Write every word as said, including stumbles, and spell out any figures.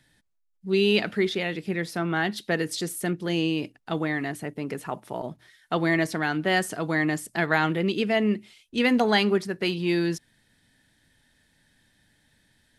We appreciate educators so much, but it's just simply awareness, I think, is helpful. Awareness around this, awareness around, and even, even the language that they use